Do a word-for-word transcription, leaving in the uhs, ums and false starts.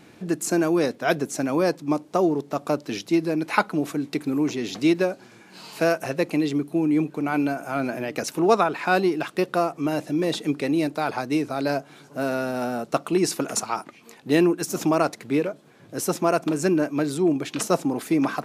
عدة سنوات عدة سنوات ما تطوروا الطاقات الجديدة، نتحكموا في التكنولوجيا الجديدة، فهذا كان نجم يكون يمكن عنا عنا انعكاس. في الوضع الحالي الحقيقة ما ثماش إمكانية تاع الحديث على آه تقليص في الأسعار، لأنه الاستثمارات كبيرة، استثمارات ما زلنا ملزوم باش نستثمروا في محطات